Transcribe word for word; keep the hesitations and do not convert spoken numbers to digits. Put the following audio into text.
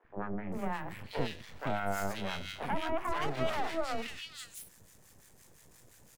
Yeah. Uh, yeah. And I have it.